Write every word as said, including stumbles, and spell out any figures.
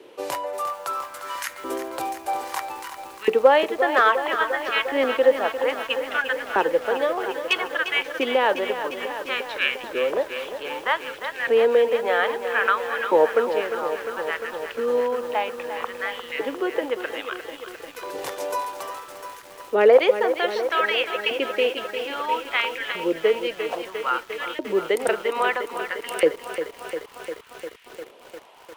ഗുരുവായൂരത്തെ നാട്ടിൽ വന്ന ചേട്ടൻ എനിക്കൊരു സർപ്രൈസ് ഗിഫ്റ്റ് ഉണ്ടെന്ന് പറഞ്ഞപ്പോൾ ഞാൻ ഒരിക്കലും പ്രതീക്ഷിച്ചില്ല അതൊരു ചേച്ചിയായിരിക്കുമെന്ന്. എന്താ ഗിഫ്റ്റ് അറിയാൻ വേണ്ടി ഞാൻ ഓപ്പൺ ചെയ്തു. ക്യൂട്ടായിട്ടുള്ള ഒരു ബുദ്ധന്റെ പ്രതിമ. വളരെ സന്തോഷത്തോടെ എനിക്ക് കിട്ടിയ ക്യൂട്ടായിട്ടുള്ള ബുദ്ധന്റെ ബുദ്ധൻ പ്രതിമയുടെ